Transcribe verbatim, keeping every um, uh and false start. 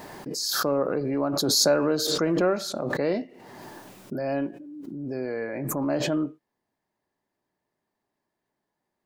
It's for if you want to service printers, okay, then the information